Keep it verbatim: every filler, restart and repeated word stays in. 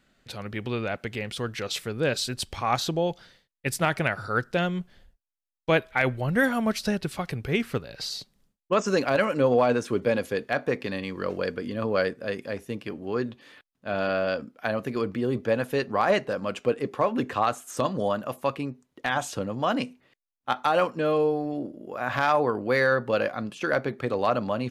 a ton of people to the Epic Game Store just for this. It's possible. It's not going to hurt them, but I wonder how much they had to fucking pay for this. Well, that's the thing. I don't know why this would benefit Epic in any real way, but you know who I, I, I think it would? Uh, I don't think it would really benefit Riot that much, but it probably costs someone a fucking ass ton of money. I, I don't know how or where, but I, I'm sure Epic paid a lot of money